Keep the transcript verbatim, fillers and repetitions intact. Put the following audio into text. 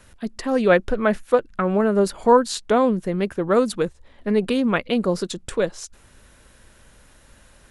I tell you, I put my foot on one of those horrid stones they make the roads with, and it gave my ankle such a twist.